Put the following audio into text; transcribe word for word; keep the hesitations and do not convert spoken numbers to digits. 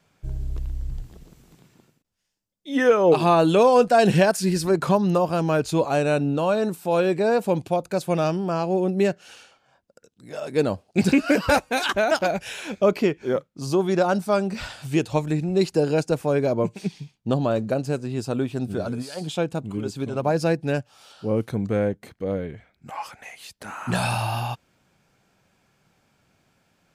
Yo. Hallo und ein herzliches Willkommen noch einmal zu einer neuen Folge vom Podcast von Maro und mir. Ja, genau. Okay, ja. So wie der Anfang wird hoffentlich nicht der Rest der Folge, aber nochmal ein ganz herzliches Hallöchen für yes. alle, die eingeschaltet haben. Cool, dass ihr wieder dabei seid. Ne? Welcome back bei Noch nicht da. No.